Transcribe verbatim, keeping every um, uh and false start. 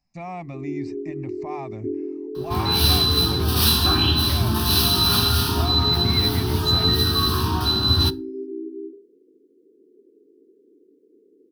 Son believes in the Father. Why is that coming alongside God? Father can be an intercessor.